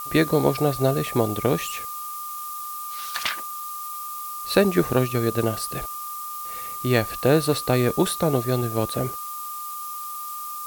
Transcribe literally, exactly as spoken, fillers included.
głupiego można znaleźć mądrość? Sędziów, rozdział jedenasty. Jefte zostaje ustanowiony wodzem.